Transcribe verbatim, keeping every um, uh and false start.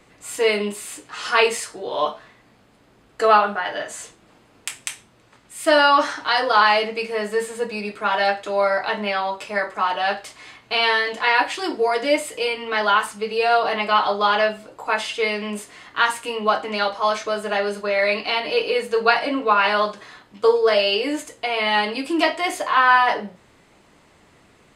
since high school. Go out and buy this. So I lied because this is a beauty product or a nail care product, and I actually wore this in my last video and I got a lot of questions asking what the nail polish was that I was wearing, and it is the Wet n Wild Blazed, and you can get this at